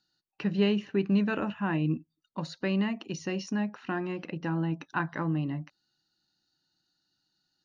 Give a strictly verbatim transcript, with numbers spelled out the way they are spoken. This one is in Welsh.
Cyfieithwyd nifer o'r rhain o Sbaeneg i Saesneg, Ffrangeg, Eidaleg ac Almaeneg.